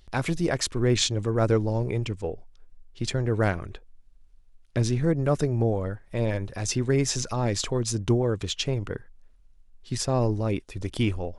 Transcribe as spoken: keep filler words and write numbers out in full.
After the expiration of a rather long interval, he turned around. As he heard nothing more, and as he raised his eyes towards the door of his chamber, he saw a light through the keyhole.